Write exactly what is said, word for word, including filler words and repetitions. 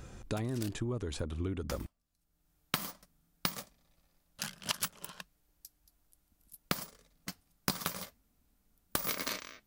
Diane and two others had eluded them.